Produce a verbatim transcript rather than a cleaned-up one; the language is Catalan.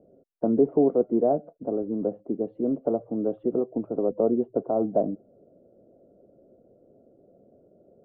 També fou retirat de les investigacions de la fundació del Conservatori Estatal d'Any.